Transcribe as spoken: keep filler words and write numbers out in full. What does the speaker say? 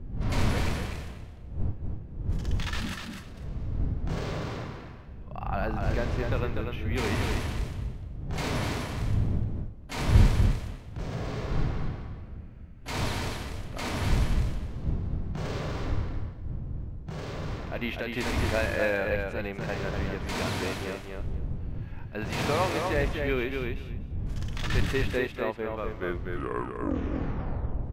Also die ganzen hinteren sind schwierig. Ja, die Statistik äh, rechts daneben kann ich natürlich jetzt nicht ansehen hier. Also die Steuerung ist ja echt schwierig. Am P C stelle ich da auf jeden Fall.